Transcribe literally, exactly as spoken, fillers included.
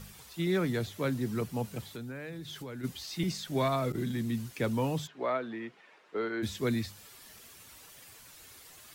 Il y a soit le développement personnel, soit le psy, soit euh, les médicaments, soit les, euh, soit les